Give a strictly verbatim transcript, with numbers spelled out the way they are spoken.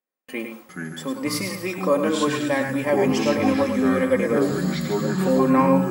tree. So this is the kernel version that we have installed in our U V Rega device. So now